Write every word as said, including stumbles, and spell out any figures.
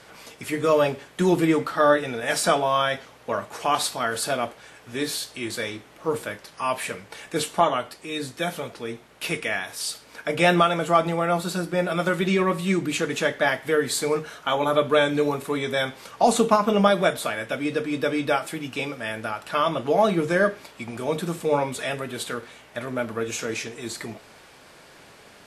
If you're going dual video card in an S L I or a Crossfire setup, this is a perfect option. This product is definitely kick-ass. Again, my name is Rodney Reynolds. This has been another video review. Be sure to check back very soon. I will have a brand new one for you then. Also pop into my website at w w w dot three d game man dot com, and while you're there, you can go into the forums and register. And remember, registration is complete.